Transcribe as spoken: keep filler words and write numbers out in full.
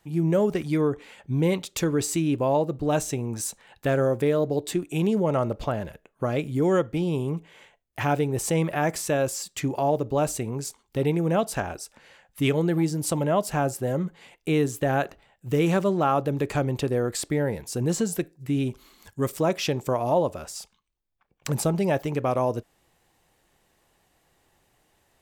You know that you're meant to receive all the blessings that are available to anyone on the planet, right? You're a being having the same access to all the blessings that anyone else has. The only reason someone else has them is that they have allowed them to come into their experience. And this is the, the reflection for all of us. And something I think about all the